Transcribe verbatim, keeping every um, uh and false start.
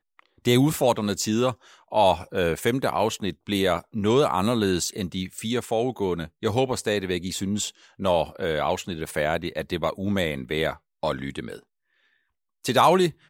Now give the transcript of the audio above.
Det er udfordrende tider, og øh, femte afsnit bliver noget anderledes end de fire foregående. Jeg håber stadigvæk, I synes, når øh, afsnittet er færdigt, at det var umagen værd at lytte med. Til daglig